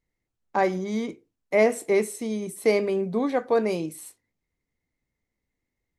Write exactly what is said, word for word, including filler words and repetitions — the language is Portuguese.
Aí es- esse sêmen do japonês